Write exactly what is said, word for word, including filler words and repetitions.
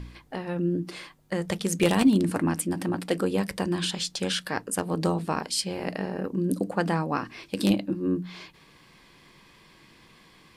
um, takie zbieranie informacji na temat tego, jak ta nasza ścieżka zawodowa się um, układała, jakie um,